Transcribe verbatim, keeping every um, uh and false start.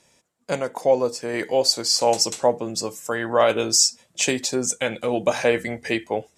Inequality also solves the problems of free riders, cheaters and ill-behaving people.